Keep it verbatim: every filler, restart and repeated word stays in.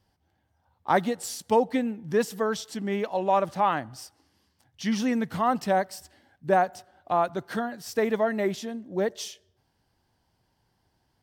I get spoken this verse to me a lot of times. It's usually in the context that uh, the current state of our nation, which